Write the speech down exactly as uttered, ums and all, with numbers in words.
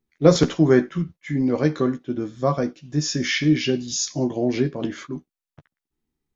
Là se trouvait toute une récolte de varech desséché jadis engrangée par les flots.